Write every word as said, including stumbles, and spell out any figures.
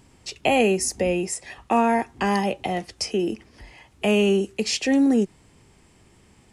A space R I F T. A extremely